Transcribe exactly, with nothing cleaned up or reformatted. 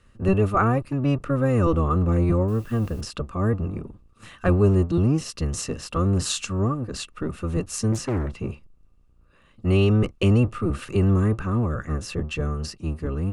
that if I can be prevailed on by your repentance to pardon you, I will at least insist on the strongest proof of its sincerity." "Name any proof in my power," answered Jones eagerly.